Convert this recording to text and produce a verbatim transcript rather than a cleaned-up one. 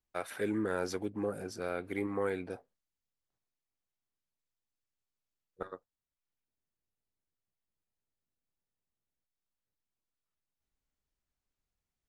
فيلم ذا جود ما ذا جرين مايل ده. آه.